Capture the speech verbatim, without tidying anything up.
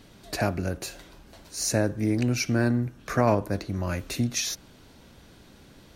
tablet, said the Englishman, proud that he might teach